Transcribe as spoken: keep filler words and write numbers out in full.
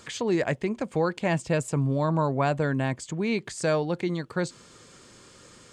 Actually, I think the forecast has some warmer weather next week. So look in your crystal